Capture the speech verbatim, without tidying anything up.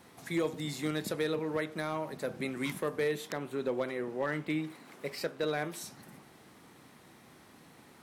Few of these units available right now. It has been refurbished, comes with a one year warranty, except the lamps.